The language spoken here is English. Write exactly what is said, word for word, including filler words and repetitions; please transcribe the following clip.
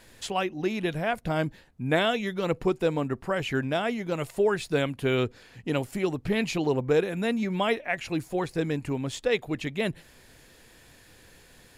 slight lead at halftime. Now you're going to put them under pressure. Now you're going to force them to, you know, feel the pinch a little bit, and then you might actually force them into a mistake, which, again,